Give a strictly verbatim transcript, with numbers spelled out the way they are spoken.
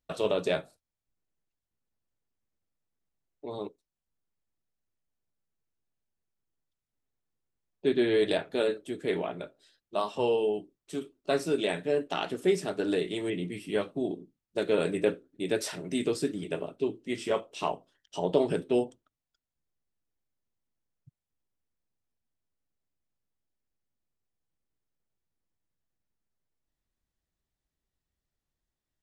做到这样。嗯，对对对，两个人就可以玩了。然后就，但是两个人打就非常的累，因为你必须要顾那个你的你的场地都是你的嘛，都必须要跑跑动很多。